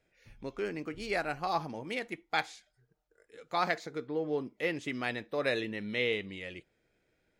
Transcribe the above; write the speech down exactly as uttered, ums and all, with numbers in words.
Mutta kyllä niin J R-hahmo, mietipäs kahdeksankymmentäluvun ensimmäinen todellinen meemi, eli